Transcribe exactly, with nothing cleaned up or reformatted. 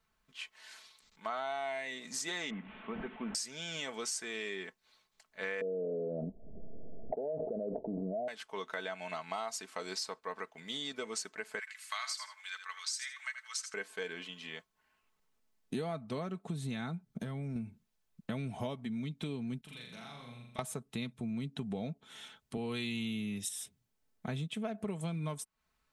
Mas e aí? Você cozinha, você é, gosta, né, de cozinhar, de colocar ali a mão na massa e fazer sua própria comida? Você prefere que faça uma comida pra você? Como é que você prefere hoje em dia? Eu adoro cozinhar, é um, é um hobby muito, muito legal, é um passatempo muito bom, pois a gente vai provando novos